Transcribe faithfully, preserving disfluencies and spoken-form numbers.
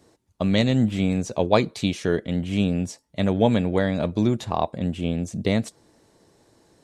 A man in jeans, a white t-shirt and jeans, and a woman wearing a blue top and jeans dance